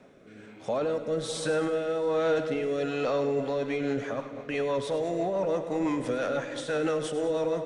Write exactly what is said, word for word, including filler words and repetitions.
خلق السماوات والأرض بالحق وصوركم فأحسن صوركم